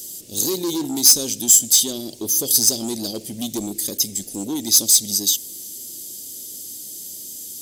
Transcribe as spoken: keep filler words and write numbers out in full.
relayer le message de soutien aux forces armées de la République démocratique du Congo et des sensibilisations